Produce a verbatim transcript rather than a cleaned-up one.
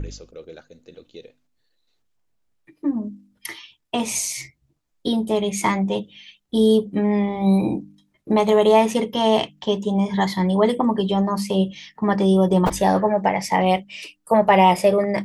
por eso creo que la gente lo quiere. Mm, Es interesante y mm, me atrevería a decir que, que tienes razón. Igual y como que yo no sé, como te digo, demasiado como para saber, como para hacer un